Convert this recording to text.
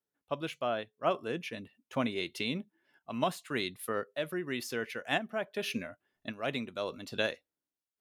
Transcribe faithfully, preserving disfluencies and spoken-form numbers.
Published by Routledge in twenty eighteen, a must-read for every researcher and practitioner in writing development today.